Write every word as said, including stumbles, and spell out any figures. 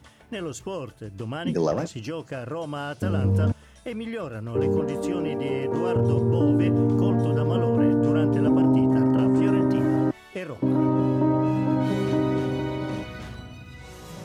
Nello sport, domani si gioca a Roma-Atalanta e migliorano le condizioni di Edoardo Bove, colto da malore durante la partita tra Fiorentina e Roma.